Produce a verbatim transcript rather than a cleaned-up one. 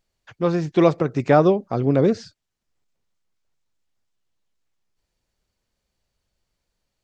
No sé si tú lo has practicado alguna vez.